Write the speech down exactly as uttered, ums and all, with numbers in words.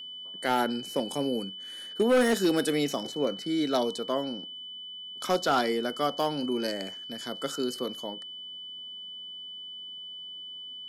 การส่งข้อมูลคือว่าง่ายคือมันจะมีสองส่วนที่เราจะต้องเข้าใจแล้วก็ต้องดูแลนะครับก็คือส่วนของ